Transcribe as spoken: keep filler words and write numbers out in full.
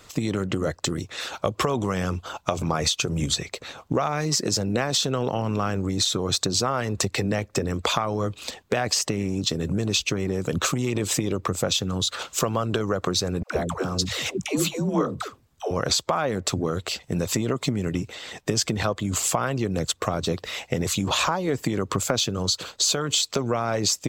Theater Directory, a program of Maestro Music. Rise is a national online resource designed to connect and empower backstage and administrative and creative theater professionals from underrepresented backgrounds. If you work or aspire to work in the theater community, this can help you find your next project. And if you hire theater professionals, search the Rise